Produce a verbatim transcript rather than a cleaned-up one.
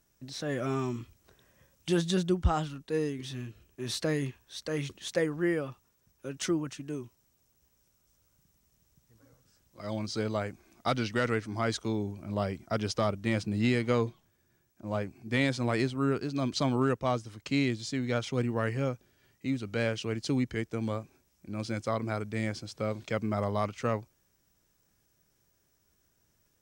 To say, um, just just do positive things and, and stay stay stay real, uh, true what you do. Like I want to say, like I just graduated from high school and like I just started dancing a year ago, and like dancing like it's real, it's something real positive for kids. You see, we got Shorty right here. He was a bad Shorty too. We picked him up, you know what I'm saying, taught him how to dance and stuff, and kept him out of a lot of trouble.